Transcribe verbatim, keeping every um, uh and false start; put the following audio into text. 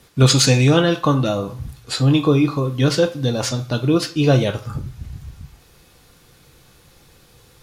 Lo sucedió en el condado su único hijo Joseph de la Santa Cruz y Gallardo.